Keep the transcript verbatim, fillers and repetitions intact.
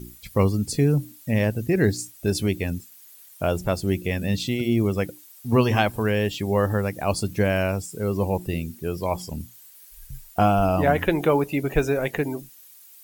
Frozen two at the theaters this weekend, uh, this past weekend, and she was like really hyped for it. She wore her like Elsa dress. It was a whole thing. It was awesome. Um, yeah, I couldn't go with you because I couldn't